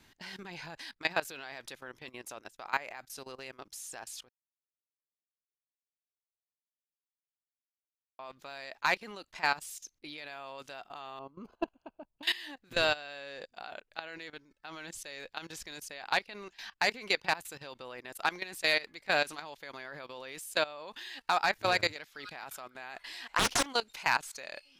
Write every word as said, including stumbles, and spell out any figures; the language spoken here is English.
My hu my husband and I have different opinions on this, but I absolutely am obsessed with uh, but I can look past, you know, the um the uh, I don't even I'm gonna say I'm just gonna say it. I can I can get past the hillbilliness. I'm gonna say it because my whole family are hillbillies, so I, I feel like I Yeah. get a free pass on that. I can look past it.